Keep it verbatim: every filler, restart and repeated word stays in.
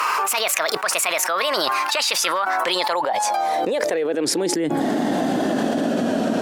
советского и послесоветского времени чаще всего принято ругать. Некоторые в этом смысле